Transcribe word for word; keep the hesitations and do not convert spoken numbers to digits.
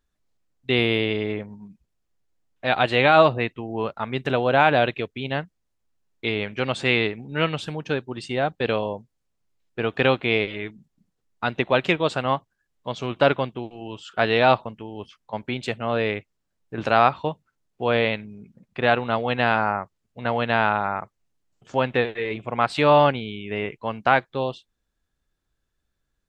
de eh, allegados de tu ambiente laboral, a ver qué opinan. Eh, yo no sé, no, no sé mucho de publicidad, pero, pero creo que ante cualquier cosa, ¿no? Consultar con tus allegados, con tus compinches, ¿no? De, del trabajo, pueden crear una buena, una buena fuente de información y de contactos.